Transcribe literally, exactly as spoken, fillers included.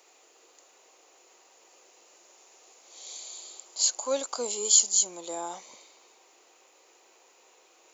сколько весит земля